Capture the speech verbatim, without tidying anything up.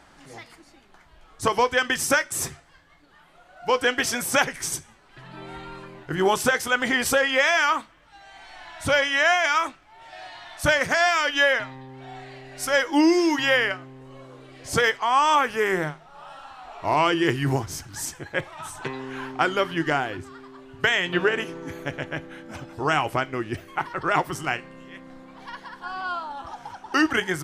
So vote the ambition sex. Vote the ambition sex. If you want sex, let me hear you say yeah. Say yeah. Say hell yeah. Say ooh yeah. Say oh yeah. Oh yeah, you want some sex. I love you guys. Band, you ready? Ralph, I know you. Ralph is like, yeah. Übrigens,